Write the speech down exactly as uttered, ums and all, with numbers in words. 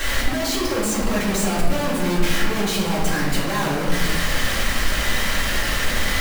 But she would support herself bravely when she had time to rally.